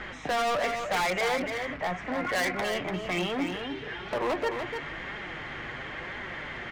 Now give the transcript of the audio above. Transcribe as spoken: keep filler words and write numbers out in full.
so excited. That's gonna drive me insane. But look at